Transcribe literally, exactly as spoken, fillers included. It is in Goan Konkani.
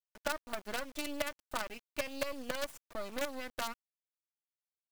भद्रक जिल्ल्यांत फारीक केल्लें लस खंय मेळूं येता?